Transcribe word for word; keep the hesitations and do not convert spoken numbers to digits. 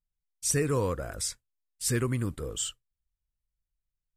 Cero horas, cero minutos.